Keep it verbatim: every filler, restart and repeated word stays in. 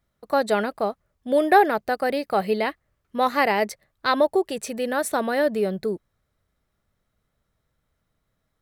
ଜଣକ ମୁଣ୍ଡ ନତ କରି କହିଲା, ମହାରାଜ୍, ଆମକୁ କିଛି ଦିନ ସମୟ ଦିଅନ୍ତୁ ।